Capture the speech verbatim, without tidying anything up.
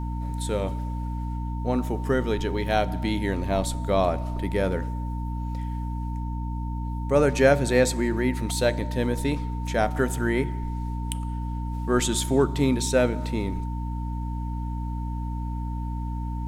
It's a wonderful privilege that we have to be here in the house of God together. Brother Jeff has asked that we read from Second Timothy chapter three, verses fourteen to seventeen.